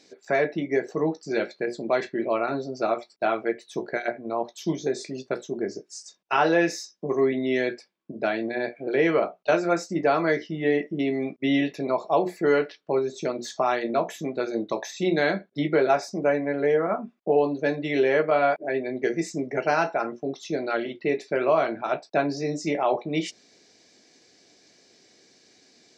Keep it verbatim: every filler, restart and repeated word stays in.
fertige Fruchtsäfte, zum Beispiel Orangensaft, da wird Zucker noch zusätzlich dazugesetzt. Alles ruiniert deine Leber. Das, was die Dame hier im Bild noch aufführt, Position zwei, Noxen, das sind Toxine, die belasten deine Leber. Und wenn die Leber einen gewissen Grad an Funktionalität verloren hat, dann sind sie auch nicht